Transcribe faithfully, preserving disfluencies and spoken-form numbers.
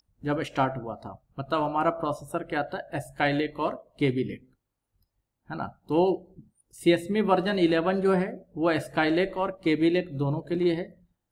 जब स्टार्ट हुआ था, मतलब हमारा प्रोसेसर क्या था, स्काईलेक और केवी लेक, है ना। तो C S M E version eleven जो है वो स्काईलेक और केवी लेक दोनों के लिए है,